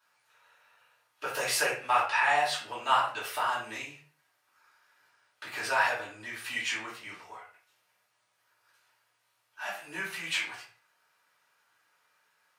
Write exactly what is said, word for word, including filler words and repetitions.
But they say, my past will not define me because I have a new future with you, Lord. I have a new future with you.